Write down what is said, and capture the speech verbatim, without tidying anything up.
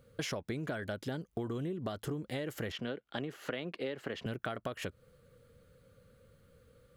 म्हज्या शॉपिंग कार्टांतल्यान Odonil bathroom air freshener आनी फ्रँक एअर फ्रेशनर काडपाक शकता.